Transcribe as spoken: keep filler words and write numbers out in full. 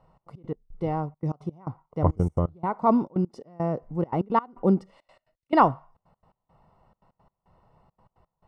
okay, der gehört hierher. Der Auf muss hierher kommen und äh, wurde eingeladen. Und genau.